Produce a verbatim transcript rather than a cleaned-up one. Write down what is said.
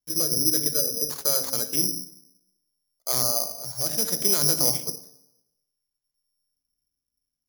طفلة جميلة كده لسه سنتين. آه هو احنا شاكين إن عندها توحد.